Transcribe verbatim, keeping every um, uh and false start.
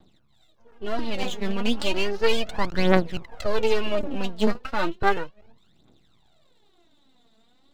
noherejwe muri gereza yitwaga Victoria mu mujyi wa Kampala